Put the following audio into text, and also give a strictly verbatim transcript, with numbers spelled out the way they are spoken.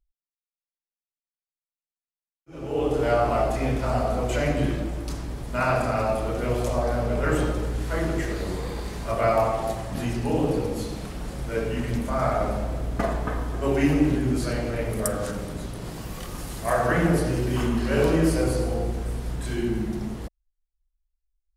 The bulletin out like ten times, they'll change it nine times, but they'll start out. But there's a paper trail about these bulletins that you can find, but we need to do the same thing with our agreements. Our agreements need to be readily accessible to